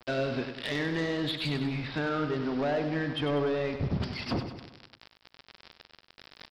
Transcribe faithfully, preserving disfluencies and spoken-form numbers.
of Ernest can be found in the Wagner Jauregg